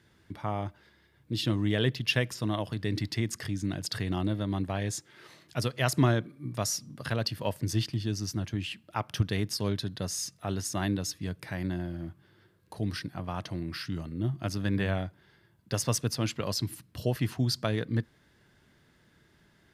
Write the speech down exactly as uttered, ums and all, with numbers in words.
ein paar, nicht nur Reality-Checks, sondern auch Identitätskrisen als Trainer, ne? Wenn man weiß, also erstmal, was relativ offensichtlich ist, ist natürlich up-to-date sollte das alles sein, dass wir keine komischen Erwartungen schüren, ne? Also wenn der, das, was wir zum Beispiel aus dem Profifußball mit